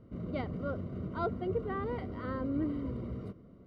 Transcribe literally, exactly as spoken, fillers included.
Yeah, well, I'll think about it. Um,